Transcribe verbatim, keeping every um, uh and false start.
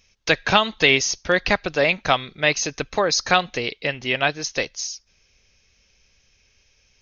The county's per capita income makes it the poorest county in the United States.